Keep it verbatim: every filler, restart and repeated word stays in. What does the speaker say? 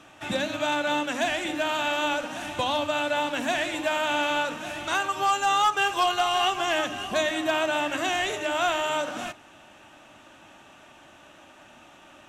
دلبرم حیدر، باورم حیدر، من غلام غلام حیدرم حیدر.